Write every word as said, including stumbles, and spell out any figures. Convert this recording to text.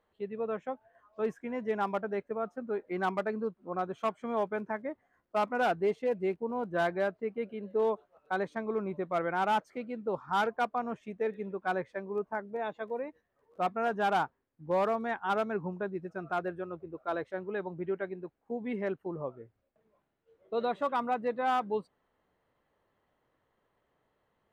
দেখিয়ে দিব দর্শক। তো স্ক্রিনে যে নাম্বারটা দেখতে পাচ্ছেন, তো এই নাম্বারটা কিন্তু ওনাদের সবসময় ওপেন থাকে। তো আপনারা দেশে যে কোনো জায়গা থেকে কিন্তু কালেকশনগুলো নিতে পারবেন। আর আজকে কিন্তু হাড় কাঁপানো শীতের কিন্তু কালেকশনগুলো থাকবে আশা করি। তো আপনারা যারা গরমে আরামের ঘুমটা দিতে চান তাদের জন্য কিন্তু কালেকশনগুলো, এবং ভিডিওটা কিন্তু খুবই হেল্পফুল হবে। তো দর্শক আমরা যেটা বলছি